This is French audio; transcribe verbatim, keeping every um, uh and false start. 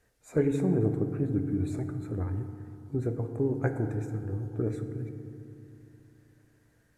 S'agissant des entreprises de plus de cinquante salariés, nous apportons incontestablement de la souplesse.